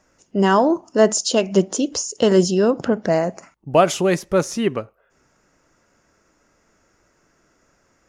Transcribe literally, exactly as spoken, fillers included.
Now let's check the tips Eliseo prepared. Большое спасибо.